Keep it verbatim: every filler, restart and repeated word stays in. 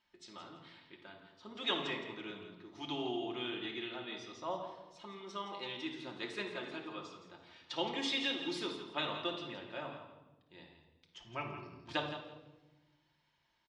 그렇지만 일단 선두 경쟁 오늘은 그 구도를 얘기를 함에 있어서 삼성, 엘지, 두산, 넥센까지 살펴봤습니다. 정규 시즌 우승 과연 어떤 팀이 할까요? 예, 정말 모르겠네요. 무장장.